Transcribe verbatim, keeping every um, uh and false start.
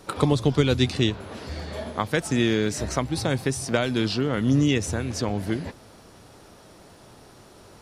Comment est-ce qu'on peut la décrire? En fait, c'est, ça ressemble plus à un festival de jeux, un mini S N si on veut.